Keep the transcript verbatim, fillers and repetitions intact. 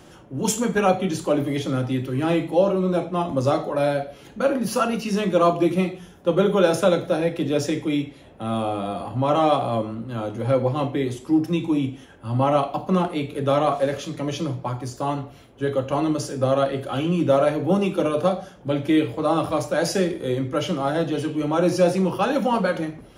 उसमें फिर आपकी डिस्क्वालिफिकेशन आती है। तो यहाँ एक और उन्होंने अपना मजाक उड़ाया है। बहरहाल सारी चीजें अगर आप देखें तो बिल्कुल ऐसा लगता है कि जैसे कोई आ, हमारा आ, जो है वहां पे स्क्रूटनी कोई हमारा अपना एक इदारा इलेक्शन कमीशन ऑफ पाकिस्तान जो एक ऑटोनमस इदारा एक आईनी इदारा है वो नहीं कर रहा था, बल्कि खुदा न खास्ता ऐसे इंप्रेशन आया है जैसे कोई हमारे सियासी मुखालिफ वहां बैठे हैं।